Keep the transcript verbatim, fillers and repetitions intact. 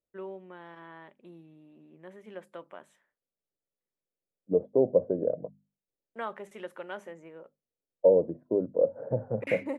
Pluma y no sé si los topas. Los Topas se llama. No, que si los conoces, digo. Oh, disculpa.